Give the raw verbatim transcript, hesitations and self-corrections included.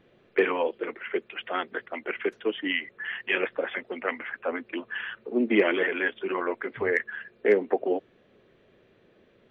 pero pero perfecto, están están perfectos y, y ahora está, se encuentran perfectamente. Un día les, les duró lo que fue eh, un poco